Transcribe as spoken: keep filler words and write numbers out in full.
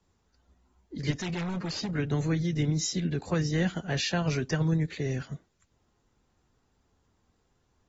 Il est également possible d'envoyer des missiles de croisière à charge thermonucléaire.